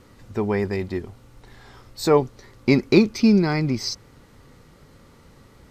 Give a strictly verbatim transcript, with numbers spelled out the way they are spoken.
the way they do. So in eighteen ninety,